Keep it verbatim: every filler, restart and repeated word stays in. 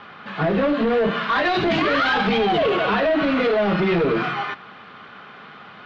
I don't know. I don't think they love you. I don't think they love you.